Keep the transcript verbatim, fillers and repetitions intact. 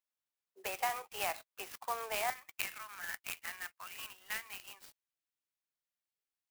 Berantiar pizkundean Erroma eta Napolin lan egin zuen.